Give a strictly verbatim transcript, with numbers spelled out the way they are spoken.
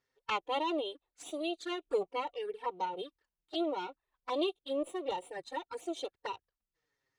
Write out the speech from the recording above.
आकाराने सुईच्या टोका एवढ्या बारीक किंवा अनेक इंच व्यासाच्या असू शकतात.